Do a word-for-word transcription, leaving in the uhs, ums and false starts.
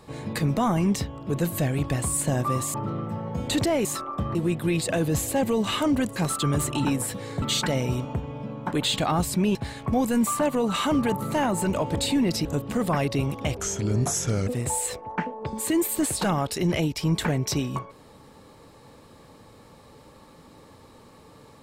combined with the very best service. Today, we greet over several hundred customers each day, which to us means more than several hundred thousand opportunities of providing excellent service. Since the start in eighteen twenty.